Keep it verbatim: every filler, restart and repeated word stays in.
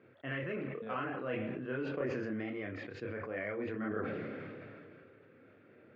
And I think yeah. on it, like those places in Manayunk specifically, I always remember